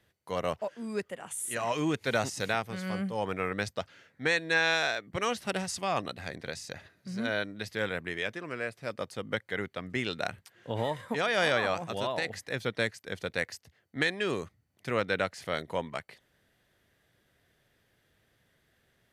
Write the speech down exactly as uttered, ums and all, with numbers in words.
Och, och utedass. Ja, utedass. Där fanns mm. Fantomen och det mesta. Men äh, på något sätt har det här svalnat, det här intresset. Mm. Desto äldre det blivit. Jag har till och med läst helt alltså böcker utan bilder. Oho. Ja, ja, ja. ja. Alltså wow. text efter text efter text. Men nu tror jag det är dags för en comeback.